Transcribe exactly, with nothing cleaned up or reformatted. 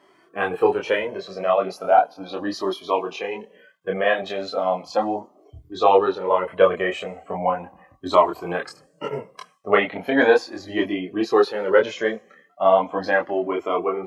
And the filter chain, this is analogous to that. So there's a resource resolver chain that manages um, several resolvers and allowing for delegation from one resolver to the next. The way you configure this is via the resource handler registry. Um, for example, with uh, Web